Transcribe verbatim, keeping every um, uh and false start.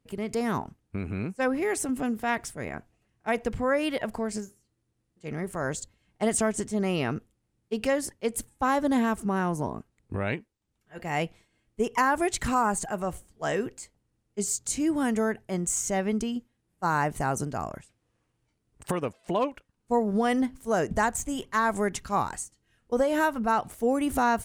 taking it down. Mm-hmm. So here's some fun facts for you. All right, the parade, of course, is January first, and it starts at ten a.m. It goes, it's five and a half miles long. Right. Okay. The average cost of a float is two hundred seventy-five thousand dollars. For the float? For one float. That's the average cost. Well, they have about forty-five